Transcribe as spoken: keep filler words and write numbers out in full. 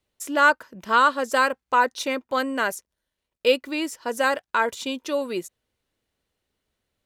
पांच लाख धा हजार पांचशें पन्नास एकवीस हजार आठशीं चोवीस